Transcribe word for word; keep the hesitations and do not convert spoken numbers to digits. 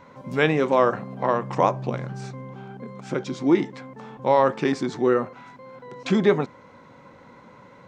Many of our, our crop plants, such as wheat, are cases where two different